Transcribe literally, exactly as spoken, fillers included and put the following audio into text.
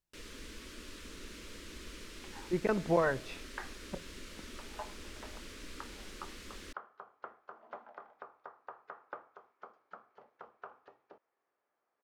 Pequeno porte.